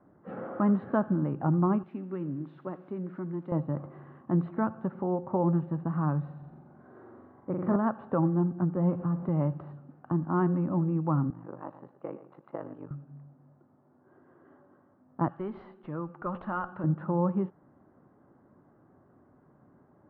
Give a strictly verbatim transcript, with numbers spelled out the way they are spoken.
when suddenly a mighty wind swept in from the desert and struck the four corners of the house. It collapsed on them and they are dead, and I'm the only one who has escaped to tell you. At this, Job got up and tore his